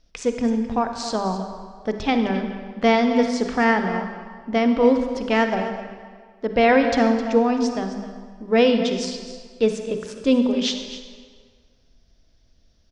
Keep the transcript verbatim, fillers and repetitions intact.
Second part sol, the tenor, then the soprano, then both together. The baritone joins them, rages, is extinguished.